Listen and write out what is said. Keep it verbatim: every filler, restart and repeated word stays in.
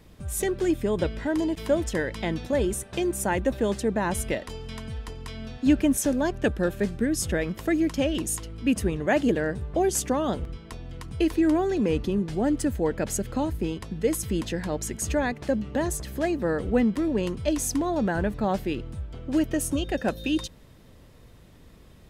Simply fill the permanent filter and place inside the filter basket. You can select the perfect brew strength for your taste, between regular or strong. If you're only making one to four cups of coffee, this feature helps extract the best flavor when brewing a small amount of coffee. With the Sneak a Cup feature,